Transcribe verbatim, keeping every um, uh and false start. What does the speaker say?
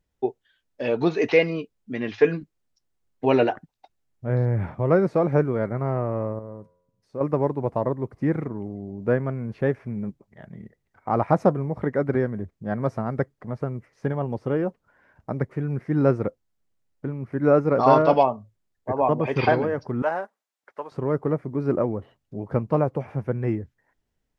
آه، جزء تاني من الفيلم ولا لا؟ إيه والله ده سؤال حلو يعني. انا السؤال ده برضو بتعرض له كتير، ودايما شايف ان يعني على حسب المخرج قادر يعمل ايه. يعني مثلا عندك مثلا في السينما المصرية عندك فيلم الفيل الازرق. فيلم الفيل الازرق اه ده طبعا. طبعا اقتبس وحيد الرواية حامد. كلها، اقتبس الرواية كلها في الجزء الاول، وكان طالع تحفة فنية.